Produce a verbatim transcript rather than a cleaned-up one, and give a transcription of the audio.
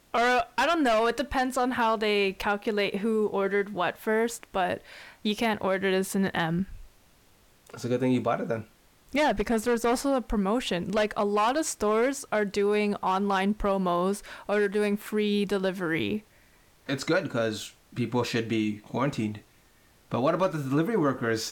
Or, I don't know, it depends on how they calculate who ordered what first, but you can't order this in an M. It's a good thing you bought it then. Yeah, because there's also a promotion. Like, a lot of stores are doing online promos, or they're doing free delivery. It's good, because people should be quarantined. But what about the delivery workers?